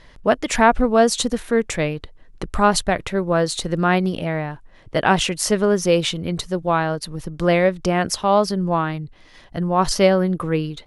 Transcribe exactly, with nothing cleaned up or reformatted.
What the trapper was to the fur trade, the prospector was to the mining era that ushered civilization into the wilds with a blare of dance halls and wine and wassail and greed.